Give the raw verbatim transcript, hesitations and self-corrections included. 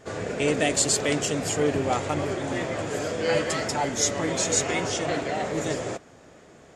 Airbag suspension through to one hundred eighty ton spring suspension with it.